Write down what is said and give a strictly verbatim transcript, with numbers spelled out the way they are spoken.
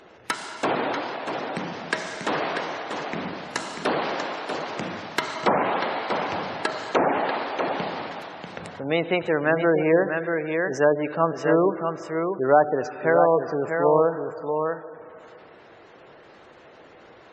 The main thing to remember here, remember here is as you come through, you come through, the racket is parallel to the floor. To the floor.